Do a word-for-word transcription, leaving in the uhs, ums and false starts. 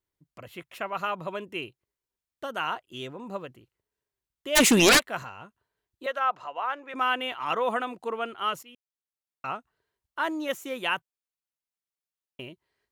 प्रशिक्षवः भवन्ति तदा एवं भवति। तेषु एकः यदा भवान् विमाने आरोहणं कुर्वन् आसीत् तदा अन्यस्य यात्रिकाः